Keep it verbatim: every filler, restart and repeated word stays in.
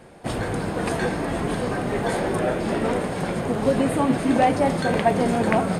Faut redescendre plus bas qu'elle sur les bacchanaux.